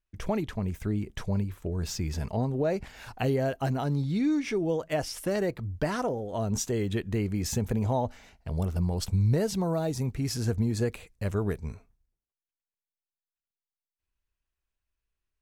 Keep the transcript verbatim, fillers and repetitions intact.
twenty twenty-three twenty-four season. On the way, a, uh, an unusual aesthetic battle on stage at Davies Symphony Hall, and one of the most mesmerizing pieces of music ever written.